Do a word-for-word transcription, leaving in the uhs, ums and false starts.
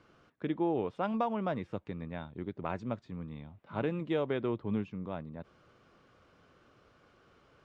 그리고 쌍방울만 있었겠느냐? 이게 또 마지막 질문이에요. 다른 기업에도 돈을 준 거 아니냐?